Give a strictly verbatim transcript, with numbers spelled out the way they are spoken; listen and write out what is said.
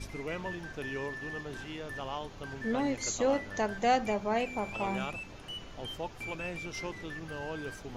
Ens trobem a l'interior d'una masia de l'alta muntanya catalana. Ну и все, тогда давай пока. El foc flameja sota d'una olla fumant.